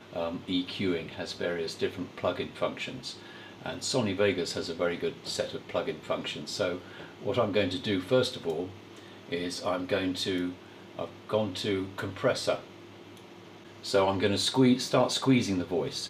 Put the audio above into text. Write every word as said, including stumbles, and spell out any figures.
um, EQing has various different plugin functions, and Sony Vegas has a very good set of plugin functions. So what I'm going to do first of all is I'm going to, I've gone to compressor, so I'm going to squeeze, start squeezing the voice.